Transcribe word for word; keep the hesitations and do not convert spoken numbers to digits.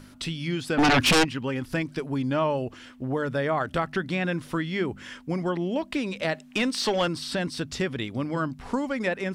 to use them interchangeably and think that we know where they are. Doctor Gannon, for you, when we're looking at insulin sensitivity, when we're improving that insulin